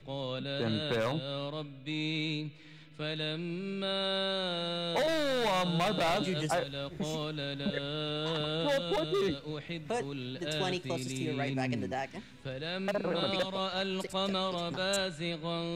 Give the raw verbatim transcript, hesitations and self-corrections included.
قال يا ربي فلما oh my bad قال لا أحب الآفلين فلما رأى القمر بازغا